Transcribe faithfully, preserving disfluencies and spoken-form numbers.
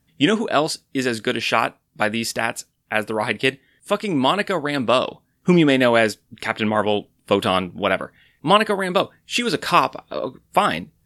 You know who else is as good a shot by these stats as the Rawhide Kid? Fucking Monica Rambeau, whom you may know as Captain Marvel, Photon, whatever. Monica Rambeau. She was a cop. Oh, fine.